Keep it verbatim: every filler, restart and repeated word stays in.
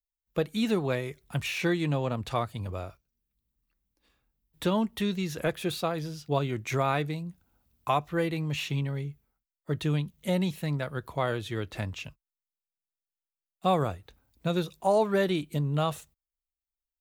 But either way, I'm sure you know what I'm talking about. Don't do these exercises while you're driving, operating machinery, or doing anything that requires your attention. All right, now there's already enough